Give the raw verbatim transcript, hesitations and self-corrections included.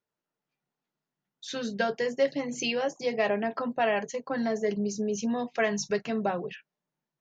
Sus dotes defensivas llegaron a compararse con las del mismísimo Franz Beckenbauer.